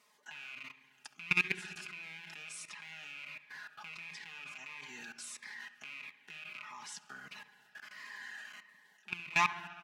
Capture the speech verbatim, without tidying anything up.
um, move through this time holding to our values and being prospered. We welcome